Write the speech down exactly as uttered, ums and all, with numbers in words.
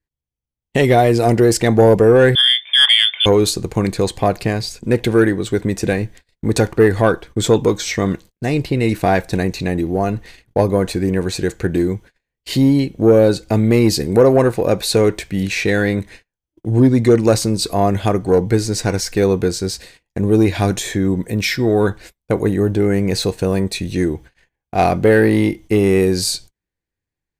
Hey guys, Andres Gamboa-Barrera, host of the Ponytails podcast. Nick DeVerde was with me today, and we talked to Barry Hart, who sold books from nineteen eighty-five to nineteen ninety-one while going to the University of Purdue. He was amazing. What a wonderful episode to be sharing really good lessons on how to grow a business, how to scale a business, and really how to ensure that what you're doing is fulfilling to you. Uh, Barry is